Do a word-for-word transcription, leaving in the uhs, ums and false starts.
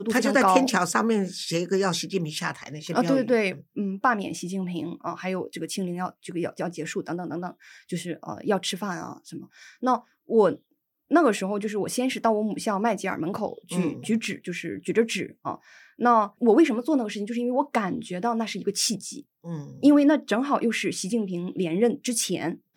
度非常高。他就在天桥上面写一个要习近平下台那些标语。啊，对对对，嗯，罢免习近平啊，还有这个清零要这个要要结束等等等等，就是呃要吃饭啊什么。那我那个时候就是我先是到我母校麦吉尔门口去、嗯、举纸，就是举着纸啊。那我为什么做那个事情，就是因为我感觉到那是一个契机，嗯，因为那正好又是习近平连任之前。